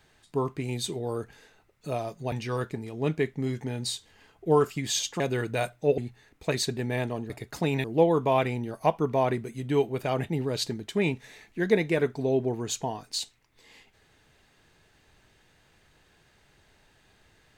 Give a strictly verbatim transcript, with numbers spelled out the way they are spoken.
burpees or uh, line jerk and the Olympic movements, or if you together that only place a demand on your, like a clean your lower body and your upper body, but you do it without any rest in between, you're going to get a global response.